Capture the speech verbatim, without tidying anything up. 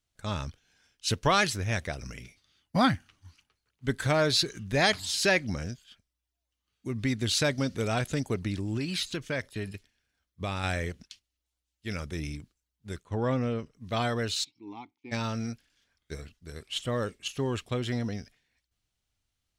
com surprised the heck out of me. Why? Because that segment would be the segment that I think would be least affected by, you know, the the coronavirus lockdown, the the star, stores closing. I mean,